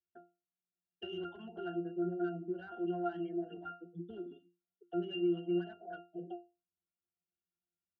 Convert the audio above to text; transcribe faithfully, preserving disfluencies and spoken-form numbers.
Digo, ¿cómo que la habitación de una aventura uno va en el gato con todo? ¿Dónde les digo, si van a pagar?